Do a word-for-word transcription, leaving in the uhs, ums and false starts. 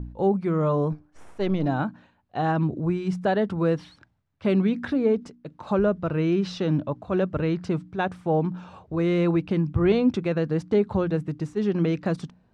augural seminar, um, we started with, can we create a collaboration or collaborative platform where we can bring together the stakeholders, the decision makers, to